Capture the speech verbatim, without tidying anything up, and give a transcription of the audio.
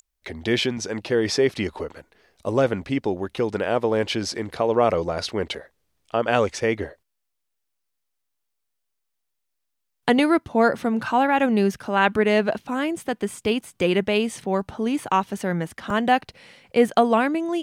Conditions and carry safety equipment. Eleven people were killed in avalanches in Colorado last winter. I'm Alex Hager. A new report from Colorado News Collaborative finds that the state's database for police officer misconduct is alarmingly